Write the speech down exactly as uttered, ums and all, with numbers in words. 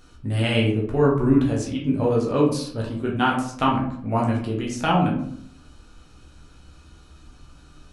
Nay, the poor brute has eaten all his oats, but he could not stomach one of Gibbie's salmon.